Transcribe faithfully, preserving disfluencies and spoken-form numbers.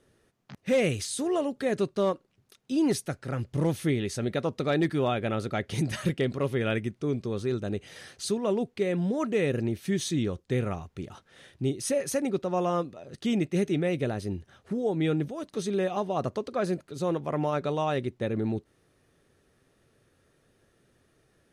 Hei, sulla lukee tota Instagram-profiilissa, mikä totta kai nykyaikana on se kaikkein tärkein profiili, ainakin tuntuu siltä, niin sulla lukee moderni fysioterapia. Niin se, se niin kuin tavallaan kiinnitti heti meikäläisen huomion, niin voitko silleen avata? Totta kai se on varmaan aika laajakin termi, mutta